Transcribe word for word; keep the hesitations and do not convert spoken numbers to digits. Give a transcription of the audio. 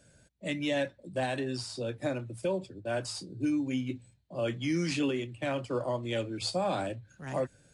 And yet that is uh, kind of the filter. That's who we uh, usually encounter on the other side. Right. Are